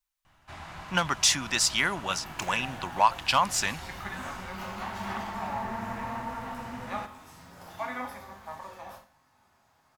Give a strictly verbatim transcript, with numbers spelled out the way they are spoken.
Number two this year was Dwayne "The Rock" Johnson.